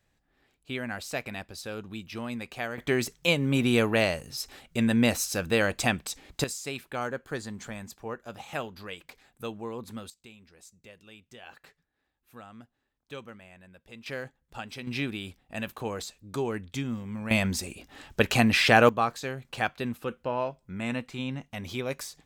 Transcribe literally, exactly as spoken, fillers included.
Here in our second episode, we join the characters in media res, in the midst of their attempt to safeguard a prison transport of Helldrake, the world's most dangerous deadly duck. From Doberman and the Pincher, Punch and Judy, and of course, Gordoom Ramsey. But can Shadowboxer, Captain Football, Manatine, and Helix